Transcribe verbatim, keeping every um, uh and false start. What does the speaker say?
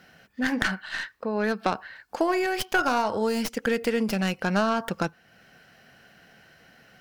なんかこうやっぱこういう人が応援してくれてるんじゃないかなとか